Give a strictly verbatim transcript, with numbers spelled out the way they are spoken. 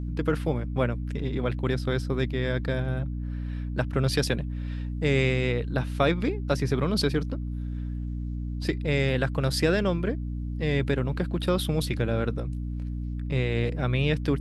de perfume. Bueno, igual curioso eso de que acá las pronunciaciones. Eh, las cinco B, así se pronuncia, ¿cierto? Sí, eh, las conocía de nombre, eh, pero nunca he escuchado su música, la verdad. Eh, a mí este